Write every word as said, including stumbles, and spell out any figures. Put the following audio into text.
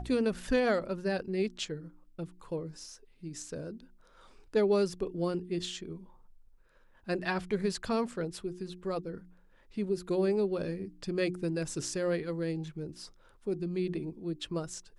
To an affair of that nature, of course, he said, there was but one issue. And after his conference with his brother, he was going away to make the necessary arrangements for the meeting which must